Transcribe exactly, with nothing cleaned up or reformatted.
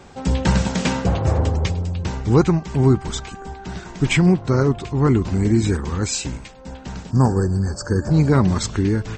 В этом выпуске. Почему тают валютные резервы России? Новая немецкая книга о Москве